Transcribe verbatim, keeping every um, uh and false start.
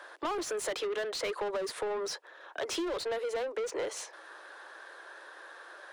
Morrison said he would undertake all those forms, and he ought to know his own business.